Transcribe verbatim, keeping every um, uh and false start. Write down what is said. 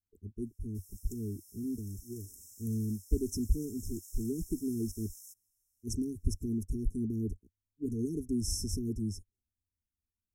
a big part to play in that. Yeah. Um, but it's important to, to recognise that, as Mark was kind of talking about, with a lot of these societies,